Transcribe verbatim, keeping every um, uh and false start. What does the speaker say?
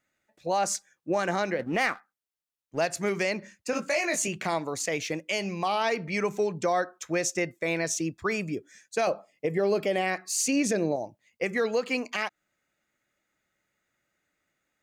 plus one hundred. Now, let's move in to the fantasy conversation in my beautiful, dark, twisted fantasy preview. So if you're looking at season long, if you're looking at